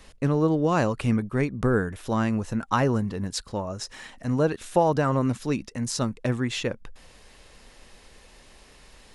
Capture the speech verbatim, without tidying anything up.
In a little while came a great bird flying with an island in its claws, and let it fall down on the fleet and sunk every ship.